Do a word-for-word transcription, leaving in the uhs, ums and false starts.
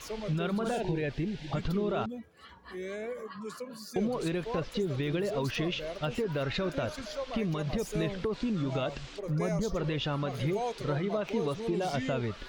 नर्मदा खोऱ्यातील हथनोरा होमो इरेक्टसचे वेगळे अवशेष असे दर्शवतात की मध्य प्लेस्टोसीन युगात मध्य प्रदेशामध्ये रहिवासी वस्तीला असावेत.